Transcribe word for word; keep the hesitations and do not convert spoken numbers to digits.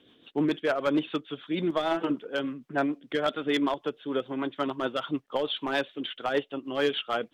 womit wir aber nicht so zufrieden waren. Und ähm, dann gehört es eben auch dazu, dass man manchmal nochmal Sachen rausschmeißt und streicht und neue schreibt.